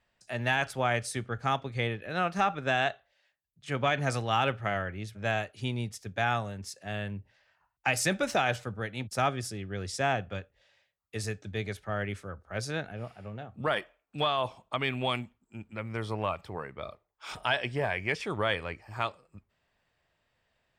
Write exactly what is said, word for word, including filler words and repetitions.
And that's why it's super complicated. And on top of that, Joe Biden has a lot of priorities that he needs to balance. And I sympathize for Brittany. It's obviously really sad, but is it the biggest priority for a president? I don't I don't know. Right. Well, I mean, one, I mean, there's a lot to worry about. I, yeah, I guess you're right. Like how